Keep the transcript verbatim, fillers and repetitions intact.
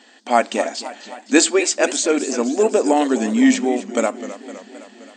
podcast. This week's episode is a little bit longer than usual, but I